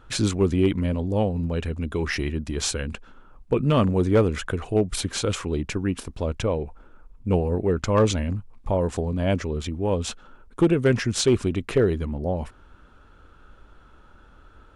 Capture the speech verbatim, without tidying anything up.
cases where the ape-man alone might have negotiated the ascent, but none where the others could hope successfully to reach the plateau, nor where Tarzan, powerful and agile as he was, could have ventured safely to carry them aloft.